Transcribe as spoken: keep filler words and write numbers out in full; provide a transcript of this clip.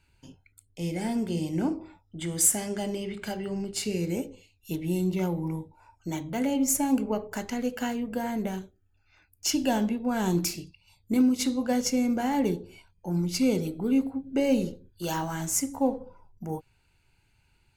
era ng'eno gy'osanga n'ebika by'omuceere eby'enjawulo naddala ebisangibwa ku katale ka Uganda. Kigambibwa nti ne mu kibuga ky'e Mbale omuceere guli ku bbeeyi ya wansiko.